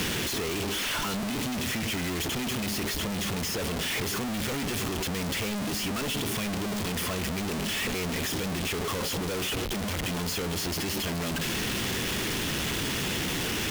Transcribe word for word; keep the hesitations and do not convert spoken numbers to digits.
say, and looking into future years, twenty twenty-six, twenty twenty-seven, it's going to be very difficult to maintain this. You managed to find one point five million in expenditure cuts without impacting on services this time round.